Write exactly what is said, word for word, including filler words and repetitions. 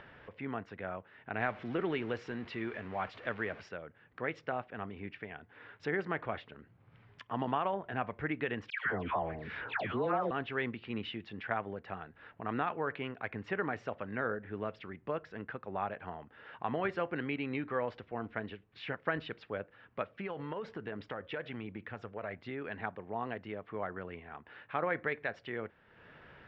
a few months ago, and I have literally listened to and watched every episode. Great stuff, and I'm a huge fan. So here's my question. I'm a model and have a pretty good Instagram following. I do a lot of lingerie and bikini shoots and travel a ton. When I'm not working, I consider myself a nerd who loves to read books and cook a lot at home. I'm always open to meeting new girls to form friendship, friendships with, but feel most of them start judging me because of what I do and have the wrong idea of who I really am. How do I break that stereotype?